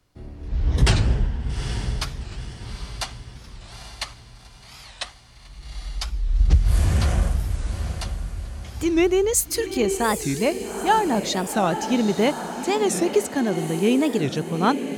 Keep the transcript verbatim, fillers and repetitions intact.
Dinlediğiniz Türkiye saatiyle yarın akşam saat yirmide T R sekiz kanalında yayına girecek olan